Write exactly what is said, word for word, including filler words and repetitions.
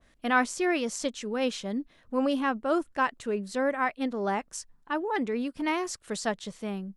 In our serious situation, when we have both got to exert our intellects, I wonder you can ask for such a thing.